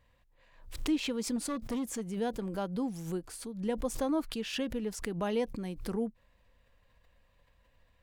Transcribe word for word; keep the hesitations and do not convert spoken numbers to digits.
В тысяча восемьсот тридцать девятом году в Иксу для постановки шепелевской балетной труппы